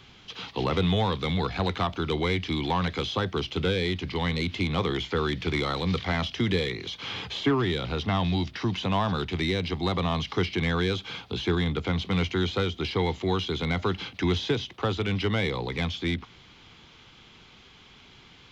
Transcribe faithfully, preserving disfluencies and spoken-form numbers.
Eleven more of them were helicoptered away to Larnaca, Cyprus today to join eighteen others ferried to the island the past two days. Syria has now moved troops and armor to the edge of Lebanon's Christian areas. The Syrian defense minister says the show of force is an effort to assist President Gemayel against the